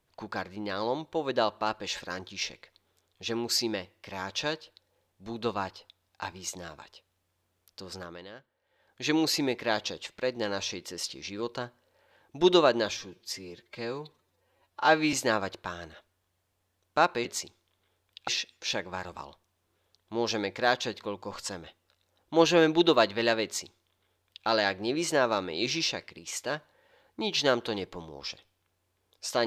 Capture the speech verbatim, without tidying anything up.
Ku kardinálom povedal pápež František, že musíme kráčať, budovať a vyznávať. To znamená, že musíme kráčať vpred na našej ceste života, budovať našu cirkev a vyznávať Pána. Pápež však varoval. Môžeme kráčať, koľko chceme. Môžeme budovať veľa vecí. Ale ak nevyznávame Ježiša Krista, nič nám to nepomôže.